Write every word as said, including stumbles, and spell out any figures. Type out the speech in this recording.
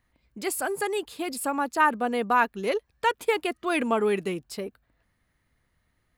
जे सनसनीखेज समाचार बनयबाक लेल तथ्यकेँ तोड़ि मरोड़ि दैत छैक।